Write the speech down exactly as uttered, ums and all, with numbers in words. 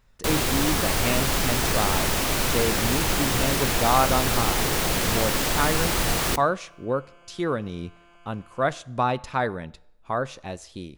A deed the hand can try, save neath the hand of God on high. More tyrant, harsh work tyranny, uncrushed by tyrant, harsh as he.